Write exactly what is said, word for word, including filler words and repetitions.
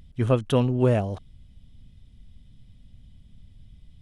You have done well.